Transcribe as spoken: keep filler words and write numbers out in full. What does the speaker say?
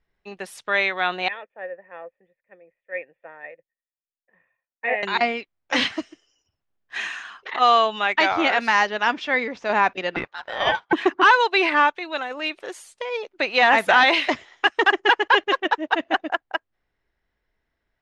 the spray around the outside of the house and just coming straight inside. And I, I oh my god, I can't imagine. I'm sure you're so happy to do that. I will be happy when I leave the state. But yes, I. I